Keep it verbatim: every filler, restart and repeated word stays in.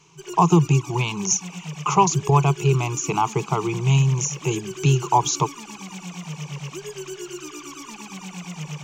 Other big wins. Cross-border payments in Africa remains a big obstacle